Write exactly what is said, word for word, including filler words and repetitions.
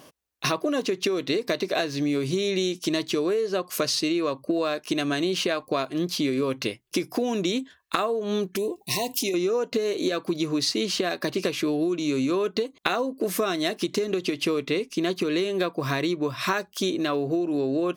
Hakuna chochote katika azimio hili kinachoweza kufasiriwa kuwa kinamaanisha kwa nchi yoyote, kikundi au mtu haki yoyote ya kujihusisha katika shughuli yoyote au kufanya kitendo chochote kinacholenga kuharibu haki na uhuru wowote